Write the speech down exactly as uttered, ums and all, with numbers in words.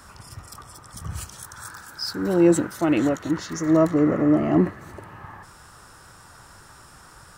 She really isn't funny looking. She's a lovely little lamb.